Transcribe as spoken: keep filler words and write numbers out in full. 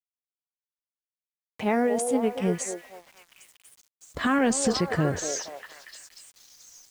Parasiticus. Parasiticus.